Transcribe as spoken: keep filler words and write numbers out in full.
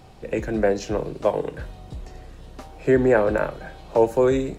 a conventional loan. Hear me out now. Hopefully